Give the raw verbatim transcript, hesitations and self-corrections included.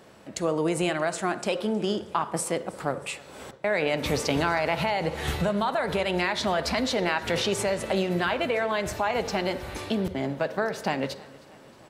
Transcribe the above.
To a Louisiana restaurant taking the opposite approach. Very interesting. All right, ahead, the mother getting national attention after she says a United Airlines flight attendant in. But first, time to check.